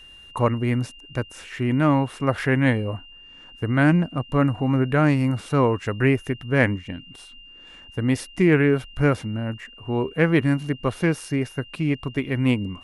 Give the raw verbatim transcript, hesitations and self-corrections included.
Convinced that she knows Lacheneur, the man upon whom the dying soldier breathed vengeance, the mysterious personage who evidently possesses the key to the enigma.